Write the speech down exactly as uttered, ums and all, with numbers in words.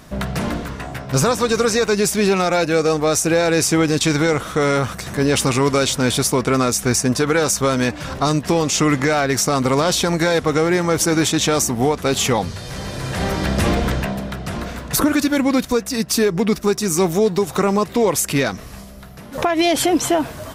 Здравствуйте, друзья! Это действительно радио Донбасс Реалии. Сегодня четверг, конечно же, удачное число, тринадцатое сентября. С вами Антон Шульга, Александр Лащенко. И поговорим мы в следующий час вот о чем. Сколько теперь будут платить, будут платить за воду в Краматорске? Повесимся.